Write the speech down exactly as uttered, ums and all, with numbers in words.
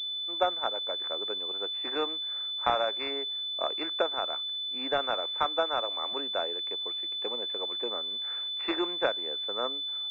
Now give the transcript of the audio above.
삼 단 하락까지 가거든요. 그래서 지금 하락이 어, 일 단 하락, 이 단 하락, 삼 단 하락 마무리다 이렇게 볼 수 있기 때문에 제가 볼 때는 지금 자리에서는